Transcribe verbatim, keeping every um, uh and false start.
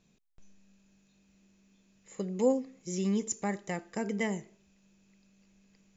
футбол зенит спартак когда